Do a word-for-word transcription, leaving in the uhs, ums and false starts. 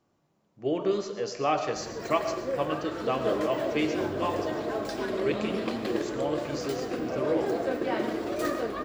Boulders as large as trucks plummeted down the rock face of the mountain, breaking into smaller pieces with the road.